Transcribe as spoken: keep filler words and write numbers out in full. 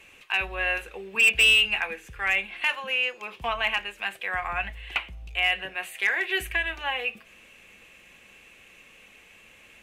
I was weeping, I was crying heavily while I had this mascara on, and the mascara just kind of like